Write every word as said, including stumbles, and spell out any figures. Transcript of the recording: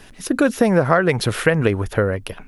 It's a good thing the Harlings are friendly with her again.